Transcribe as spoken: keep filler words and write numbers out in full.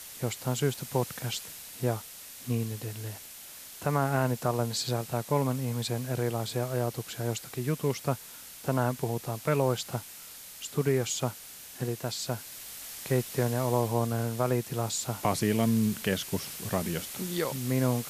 jostain syystä podcast ja niin edelleen. Tämä äänitallenne sisältää kolmen ihmisen erilaisia ajatuksia jostakin jutusta. Tänään puhutaan peloista studiossa, eli tässä keittiön ja olohuoneen välitilassa. Pasilan keskusradiosta. Joo. Minun